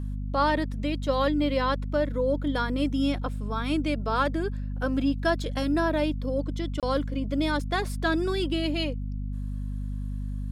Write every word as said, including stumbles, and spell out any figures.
भारत दे चौल निर्यात पर रोक लाने दियें अफवाहें दे बाद अमरीका च ऐन्नआरआई थोक च चौल खरीदने आस्तै सटन्न होई गे हे।